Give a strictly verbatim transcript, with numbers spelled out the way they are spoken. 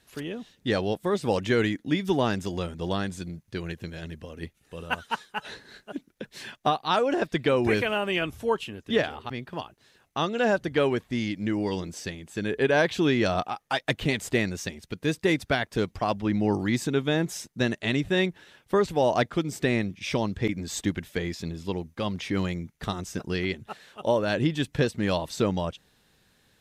for you? Yeah, well, first of all, Jody, leave the Lions alone. The Lions didn't do anything to anybody. But uh, uh, I would have to go Picking with... Picking on the unfortunate. Thing, yeah, Jody. I mean, come on. I'm going to have to go with the New Orleans Saints. And it, it actually, uh, I, I can't stand the Saints, but this dates back to probably more recent events than anything. First of all, I couldn't stand Sean Payton's stupid face and his little gum chewing constantly and all that. He just pissed me off so much.